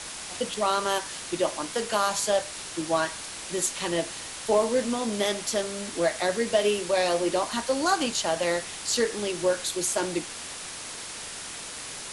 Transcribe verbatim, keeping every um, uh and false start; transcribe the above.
the drama. We don't want the gossip. We want this kind of forward momentum where everybody, while we don't have to love each other, certainly works with some degree